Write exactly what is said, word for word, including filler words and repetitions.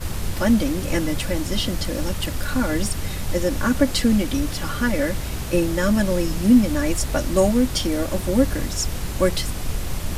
Funding and the transition to electric cars is an opportunity to hire a nominally unionized but lower tier of workers, or to,